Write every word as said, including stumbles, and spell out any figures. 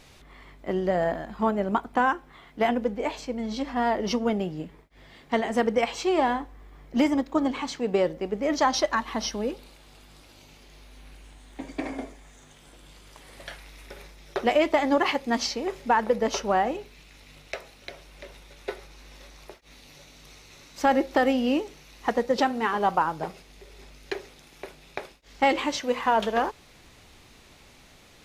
هون المقطع لانه بدي احشي من جهه جوانيه. هلا اذا بدي احشيها لازم تكون الحشوه بارده، بدي ارجع اشق على الحشوه لقيتها انه رح تنشف، بعد بدها شوي صارت طريه حتى تجمع على بعضها. هاي الحشوه حاضره،